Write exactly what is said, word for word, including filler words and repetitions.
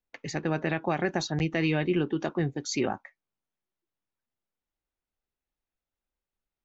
Esate baterako arreta sanitarioari lotutako infekzioak.